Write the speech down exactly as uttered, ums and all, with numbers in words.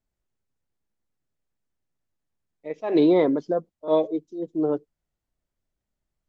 ऐसा नहीं है मतलब अ, एक चीज